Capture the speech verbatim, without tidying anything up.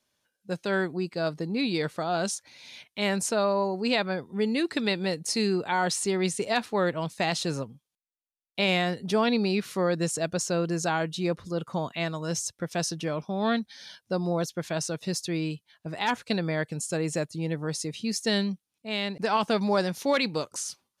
the third week of the new year for us. And so we have a renewed commitment to our series, The F Word, on fascism. And joining me for this episode is our geopolitical analyst, Professor Gerald Horne, the Moores Professor of History of African American Studies at the University of Houston, and the author of more than forty books